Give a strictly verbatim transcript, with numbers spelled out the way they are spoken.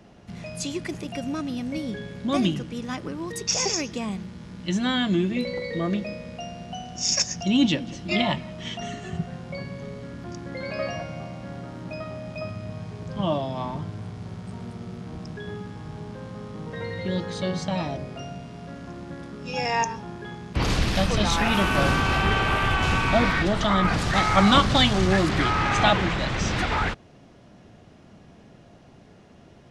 So you can think of Mummy and me. Mummy. Then it'll be like we're all together again. Isn't that a movie, Mummy? In Egypt, yeah. Aww. You look so sad. Yeah. That's so sweet of her. Oh, war time. I'm not playing a war game. Stop with this.